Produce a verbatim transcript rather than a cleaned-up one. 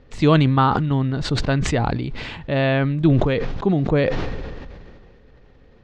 ma non sostanziali. Eh, dunque, comunque